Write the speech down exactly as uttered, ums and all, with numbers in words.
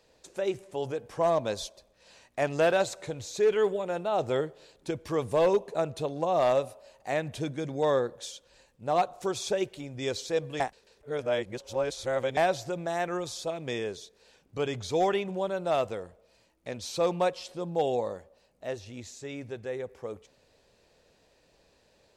faithful that promised. And let us consider one another to provoke unto love and to good works, not forsaking the assembly as the manner of some is, but exhorting one another, and so much the more as ye see the day approach.